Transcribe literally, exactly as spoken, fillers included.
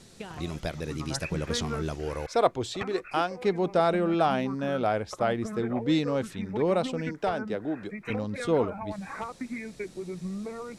di non perdere di vista quello che sono il lavoro. Sarà possibile anche votare online. L'airstylist è Gubino e fin d'ora sono in tanti a Gubbio e non solo.